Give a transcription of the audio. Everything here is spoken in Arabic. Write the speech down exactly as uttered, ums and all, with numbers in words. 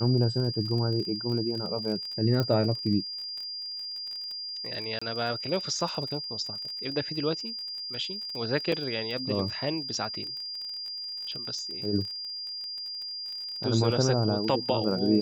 امي لو سمعت الجمله دي الجمله دي يا نهار ابيض خليني اقطع علاقتي بيك. يعني انا بقى بكلمك في الصح بكلمك في مصلحتك، ابدا فيه دلوقتي ماشي، وذاكر يعني قبل اه الامتحان بساعتين عشان بس ايه حلو. انا توزن معتمد نفسك على وجهه وتطبق نظرك دي.